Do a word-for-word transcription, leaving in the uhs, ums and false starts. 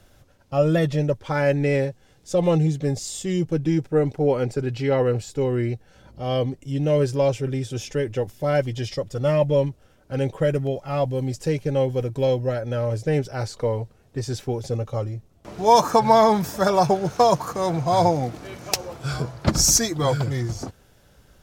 a legend, a pioneer, someone who's been super duper important to the G R M story. Um, you know, his last release was Straight Drop five. He just dropped an album, an incredible album. He's taking over the globe right now. His name's Asko. This is Thoughts in a Collie. Welcome home, fella. Welcome home. Seatbelt, please.